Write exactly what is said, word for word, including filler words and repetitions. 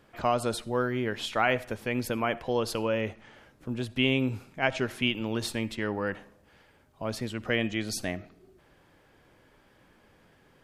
cause us worry or strife, the things that might pull us away from just being at your feet and listening to your word. All these things we pray in Jesus' name.